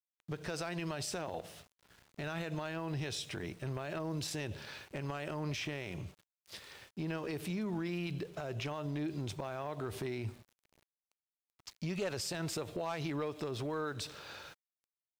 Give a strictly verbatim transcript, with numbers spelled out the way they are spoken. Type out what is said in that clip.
because I knew myself. And I had my own history and my own sin and my own shame. You know, if you read uh, John Newton's biography, you get a sense of why he wrote those words.